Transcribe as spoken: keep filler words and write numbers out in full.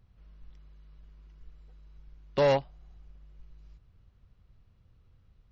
또